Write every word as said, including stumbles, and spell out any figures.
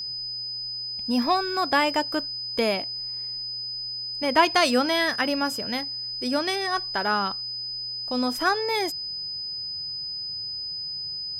日本の大学ってね、だいたいよねんありますよね。でよねんあったらこのさんねん